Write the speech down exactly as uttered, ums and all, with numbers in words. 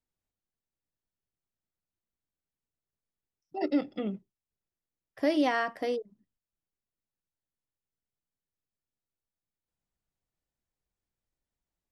嗯嗯嗯，可以啊，可以。